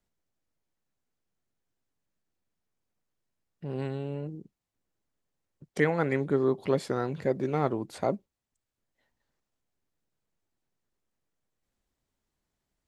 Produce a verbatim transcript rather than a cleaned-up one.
Hum, tem um anime que eu tô colecionando que é de Naruto, sabe?